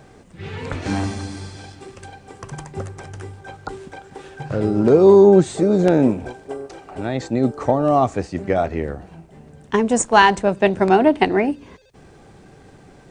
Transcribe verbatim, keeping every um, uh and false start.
Hello, Susan. A nice new corner office you've got here. I'm just glad to have been promoted, Henry.